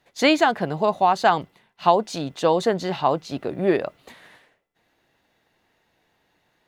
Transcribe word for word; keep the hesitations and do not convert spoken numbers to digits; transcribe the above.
实际上可能会花上好几周甚至好几个月。